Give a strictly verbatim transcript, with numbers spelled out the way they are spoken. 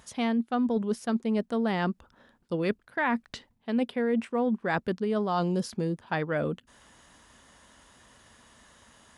His hand fumbled with something at the lamp. The whip cracked, and the carriage rolled rapidly along the smooth high road.